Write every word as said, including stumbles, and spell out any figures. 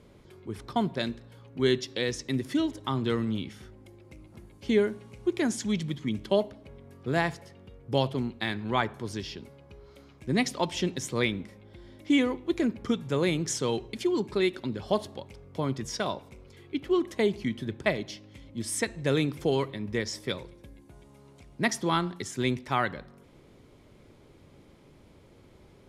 with content which is in the field underneath. Here we can switch between top, left, bottom and right position. The next option is link. Here we can put the link, so if you will click on the hotspot point itself, it will take you to the page you set the link for in this field. Next one is link target.